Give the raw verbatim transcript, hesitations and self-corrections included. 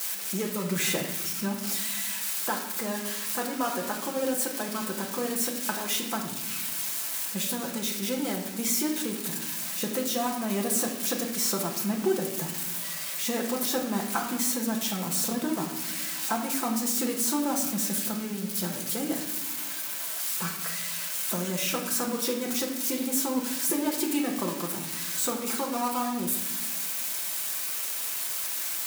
je to duše. Jo? Tak tady máte takový recept, tady máte takový recept a další paní. Když, to, když ženě vysvětlíte, že teď žádný recept předepisovat nebudete, že je potřebné, aby se začala sledovat, abychom zjistili, co vlastně se v tom jejím těle děje, tak to je šok samozřejmě, protože ti lidi jsou stejně jak ti gynekologové, jsou vychováváni